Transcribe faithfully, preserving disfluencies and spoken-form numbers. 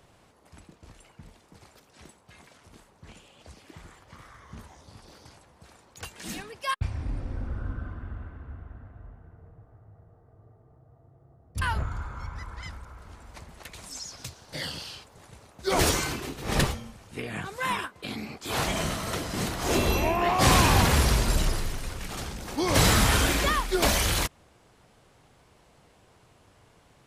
Here we go! There. I'm ready.